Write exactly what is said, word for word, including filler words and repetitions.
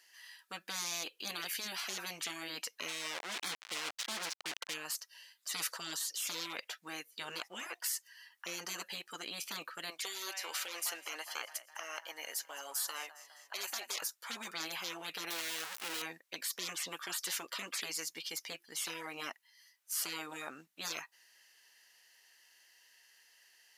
would be, you know, if you have enjoyed uh, what you've heard through this podcast, to of course share it with your networks and other people that you think would enjoy it or find some benefit uh, in it as well. So I think that's probably how we're getting our, you know, expansion across different countries, is because people are sharing it. So um, yeah.